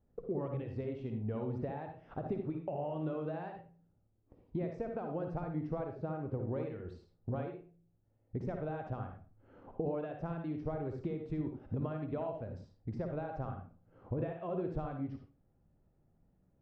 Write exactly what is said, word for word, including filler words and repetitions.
organization knows that. I think we all know that. Yeah, except that one time you tried to sign with the Raiders, right? Except for that time. Or that time that you tried to escape to the Miami Dolphins, except for that time. Or that other time you...